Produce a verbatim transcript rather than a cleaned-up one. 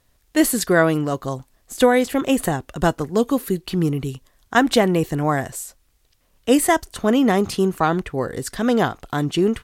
This is Growing Local, stories from A S A P about the local food community. I'm Jen Nathan Orris. A S A P's twenty nineteen Farm Tour is coming up on June